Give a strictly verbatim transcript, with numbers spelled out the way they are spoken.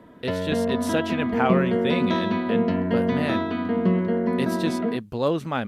it's just, it's such an empowering thing. And, and, but man, it's just, it blows my,